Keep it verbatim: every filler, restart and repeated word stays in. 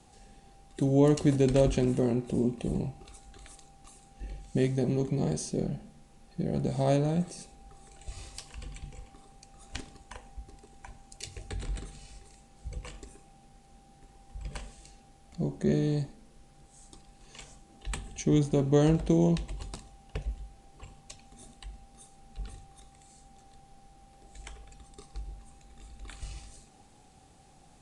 to work with the dodge and burn tool to make them look nicer. Here are the highlights. Okay, choose the burn tool.